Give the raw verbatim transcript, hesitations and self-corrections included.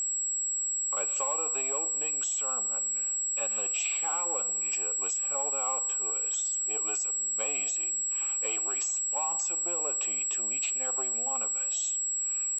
I thought of the opening sermon and the challenge that was held out to us. It was amazing. A responsibility to each and every one of us.